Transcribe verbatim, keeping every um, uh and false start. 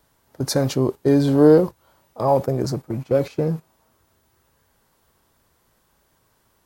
potential is real. I don't think it's a projection.